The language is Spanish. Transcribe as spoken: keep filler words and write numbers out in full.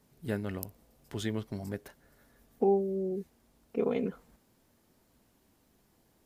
ya no lo pusimos como meta. Uh, qué bueno.